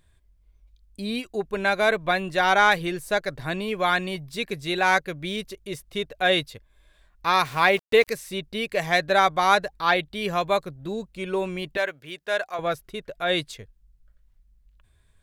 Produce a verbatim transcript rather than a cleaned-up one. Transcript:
ई उपनगर बञ्जारा हिल्सक धनी वाणिज्यिक जिलाक बीच स्थित अछि आ हाइटेक सिटीक हैदराबाद आइटी हबक दू किलोमीटर भीतर अवस्थित अछि।